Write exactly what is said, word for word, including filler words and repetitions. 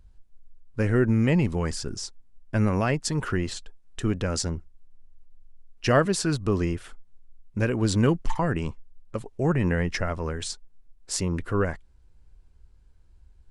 They heard many voices, and the lights increased to a dozen. Jarvis's belief that it was no party of ordinary travelers seemed correct.